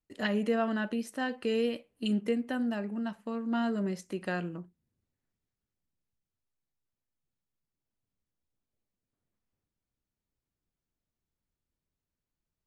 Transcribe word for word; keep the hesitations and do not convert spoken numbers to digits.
Ahí te va una pista que intentan de alguna forma domesticarlo.